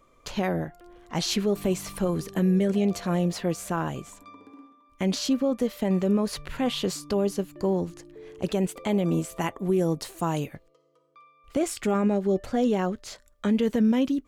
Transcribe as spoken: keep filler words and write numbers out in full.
terror, as she will face foes a million times her size. And she will defend the most precious stores of gold against enemies that wield fire. This drama will play out under the mighty